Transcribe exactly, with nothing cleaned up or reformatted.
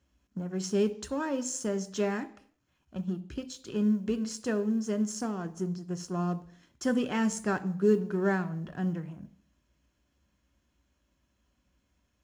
'Never say it twice,' says Jack, and he pitched in big stones and sods into the slob till the ass got good ground under him.